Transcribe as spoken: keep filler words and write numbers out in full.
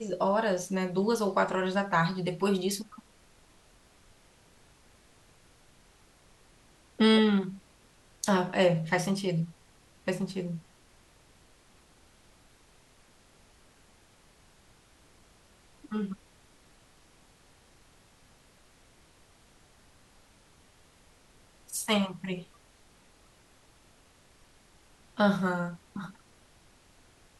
horas, né? Duas ou quatro horas da tarde. Depois disso. Hum, ah, é, faz sentido. Faz sentido. Hum, sempre. Aham.